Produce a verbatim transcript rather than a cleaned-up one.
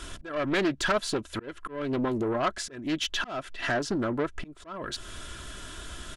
There are many tufts of thrift growing among the rocks, and each tuft has a number of pink flowers.